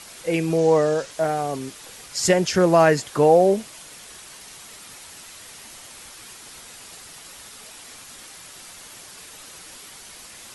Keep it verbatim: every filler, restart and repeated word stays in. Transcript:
a more um, centralized goal.